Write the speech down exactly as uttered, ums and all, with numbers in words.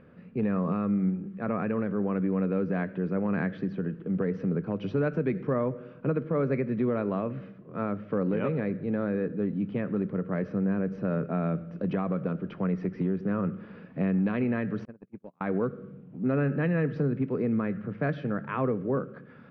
You know, um, I don't, I don't ever want to be one of those actors. I want to actually sort of embrace some of the culture. So that's a big pro. Another pro is I get to do what I love uh, for a living. Yep. I, you know, I, the, you can't really put a price on that. It's a, a, a job I've done for twenty-six years now, and and ninety-nine percent of the people I work, ninety-nine percent of the people in my profession are out of work.